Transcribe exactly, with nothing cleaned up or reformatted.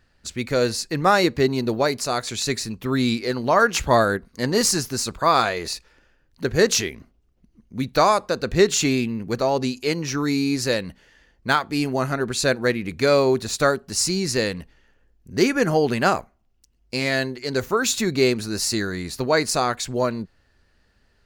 Because, in my opinion, the White Sox are six and three in large part, and this is the surprise, the pitching. We thought that the pitching, with all the injuries and not being one hundred percent ready to go to start the season, they've been holding up. And in the first two games of the series, the White Sox won